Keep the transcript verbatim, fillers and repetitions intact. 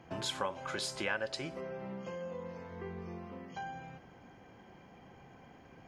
from Christianity.